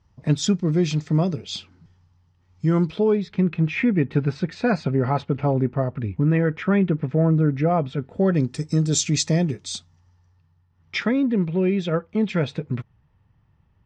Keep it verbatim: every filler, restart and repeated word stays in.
and supervision from others. Your employees can contribute to the success of your hospitality property when they are trained to perform their jobs according to industry standards. Trained employees are interested in